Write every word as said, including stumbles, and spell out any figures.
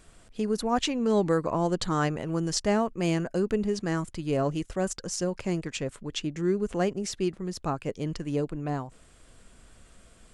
He was watching Milburgh all the time, and when the stout man opened his mouth to yell, he thrust a silk handkerchief, which he drew with lightning speed from his pocket, into the open mouth.